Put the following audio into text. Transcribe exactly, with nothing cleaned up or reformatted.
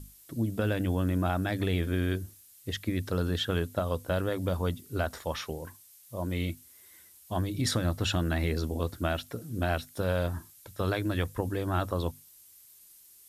úgy belenyúlni már meglévő és kivitelezés előtt álló tervekbe, hogy lett fasor, ami, ami iszonyatosan nehéz volt, mert, mert tehát a legnagyobb problémát azok